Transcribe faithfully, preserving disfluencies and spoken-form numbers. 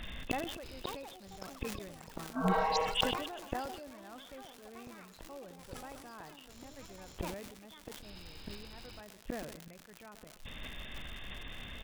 That is what your statesmen don't figure in the fund. She'll give up Belgium and Alsace, Lorraine, and Poland, but by God, she'll never give up the road to Mesopotamia until you have her by the throat and make her drop it.